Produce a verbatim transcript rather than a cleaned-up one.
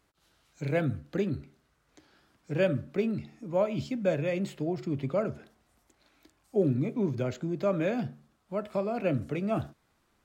Rempling. Rempling var ikke bare en stor stutekalv. Unge uvdalsguta med ble kalla remplinga.